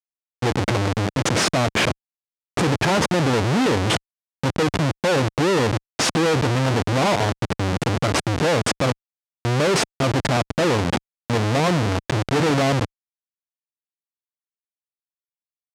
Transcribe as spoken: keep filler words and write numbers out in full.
It's a stock shop. For the past number of years, the thirteenth Fed did still demanded law opportunities for investment growth, but most of the top players were long enough to get around the